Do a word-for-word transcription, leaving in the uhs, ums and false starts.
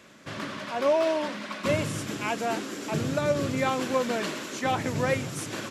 And all this as a, a lone young woman gyrates